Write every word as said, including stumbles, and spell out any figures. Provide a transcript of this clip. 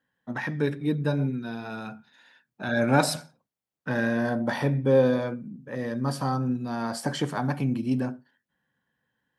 أنا باحب جدًا آآ الرسم، آآ باحب آآ مثلًا أستكشف أماكن جديدة.